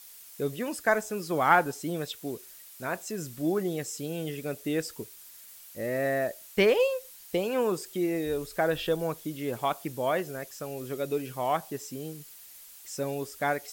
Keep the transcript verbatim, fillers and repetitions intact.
Eu vi uns caras sendo zoados, assim, mas, tipo, nada desses bullying, assim, gigantesco. É, tem, tem os que os caras chamam aqui de rock boys, né? Que são os jogadores de rock, assim, que são os caras que